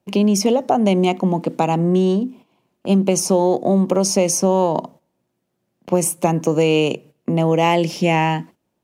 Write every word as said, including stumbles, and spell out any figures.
que inició la pandemia, como que para mí empezó un proceso, pues tanto de neuralgia,